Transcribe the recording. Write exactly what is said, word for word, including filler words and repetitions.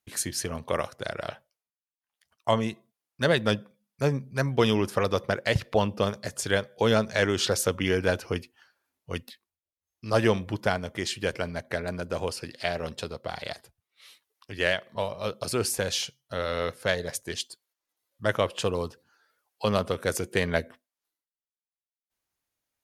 iksz ipszilon karakterrel. Ami nem egy nagy, nem, nem bonyolult feladat, mert egy ponton egyszerűen olyan erős lesz a buildet, hogy, hogy nagyon butának és ügyetlennek kell lenned ahhoz, hogy elrontsad a pályát. Ugye a, az összes ö, fejlesztést bekapcsolod, onnantól kezdve tényleg